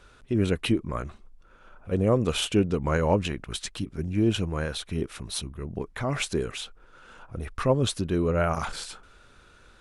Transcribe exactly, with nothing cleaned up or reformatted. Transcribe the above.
He was a cute man, and he understood that my object was to keep the news of my escape from Sir Gilbert Carstairs, and he promised to do what I asked.